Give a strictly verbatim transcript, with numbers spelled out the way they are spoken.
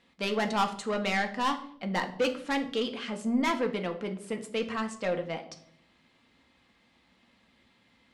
They went off to America, and that big front gate has never been opened since they passed out of it.